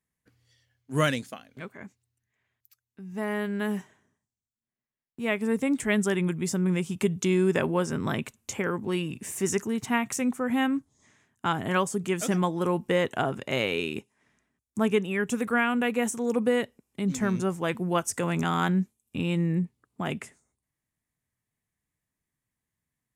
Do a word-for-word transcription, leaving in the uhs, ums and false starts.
Running fine. Okay. Then, yeah, because I think translating would be something that he could do that wasn't, like, terribly physically taxing for him. Uh, it also gives okay. him a little bit of a, like, an ear to the ground, I guess, a little bit, in mm-hmm. terms of, like, what's going on in, like,